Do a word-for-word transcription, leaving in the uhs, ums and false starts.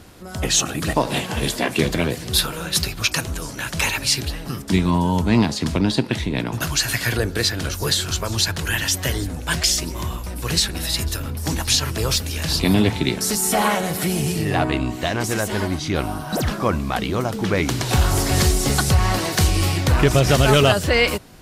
Es horrible. Joder, este aquí otra vez. Solo estoy buscando una cara visible. Digo, venga, sin ponerse pejiguero. Vamos a dejar la empresa en los huesos. Vamos a apurar hasta el máximo. Por eso necesito un absorbe hostias. ¿Quién elegirías? La ventana de la televisión, con Mariola Cubey. ¿Qué pasa, Mariola?